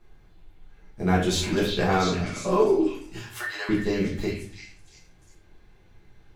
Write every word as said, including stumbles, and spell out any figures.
And I just lift down and, oh, everything and take